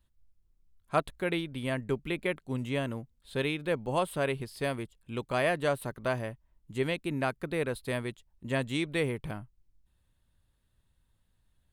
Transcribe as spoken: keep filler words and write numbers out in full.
ਹੱਥਕੜੀ ਦੀਆਂ ਡੁਪਲੀਕੇਟ ਕੁੰਜੀਆਂ ਨੂੰ ਸਰੀਰ ਦੇ ਬਹੁਤ ਸਾਰੇ ਹਿੱਸਿਆਂ ਵਿੱਚ ਲੁਕਾਇਆ ਜਾ ਸਕਦਾ ਹੈ, ਜਿਵੇਂ ਕਿ ਨੱਕ ਦੇ ਰਸਤਿਆਂ ਵਿੱਚ ਜਾਂ ਜੀਭ ਦੇ ਹੇਠਾਂ।